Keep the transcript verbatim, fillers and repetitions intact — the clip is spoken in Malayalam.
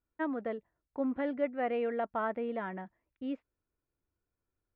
മുതൽ കുംഭൽഗഡ് വരെയുള്ള പാതയിലാണ് ഈ